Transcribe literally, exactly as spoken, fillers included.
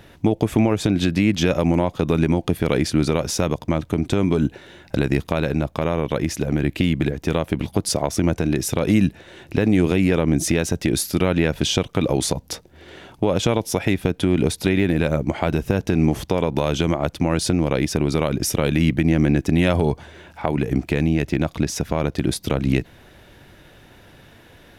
موقف موريسون الجديد جاء مناقضا لموقف رئيس الوزراء السابق مالكوم تيرنبول الذي قال إن قرار الرئيس الأمريكي بالاعتراف بالقدس عاصمة لإسرائيل لن يغير من سياسة أستراليا في الشرق الأوسط. وأشارت صحيفة الأستراليان إلى محادثات مفترضة جمعت موريسون ورئيس الوزراء الإسرائيلي بنيامين نتنياهو حول إمكانية نقل السفارة الأسترالية